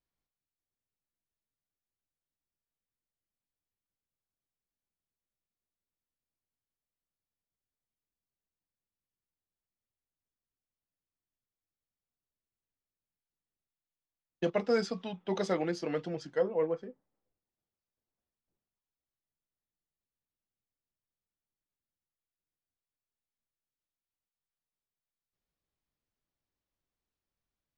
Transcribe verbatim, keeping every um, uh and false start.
Y aparte de eso, ¿tú tocas algún instrumento musical o algo así?